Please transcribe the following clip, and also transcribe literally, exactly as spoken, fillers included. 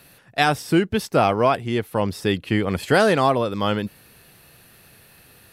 Our superstar right here from C Q on Australian Idol at the moment.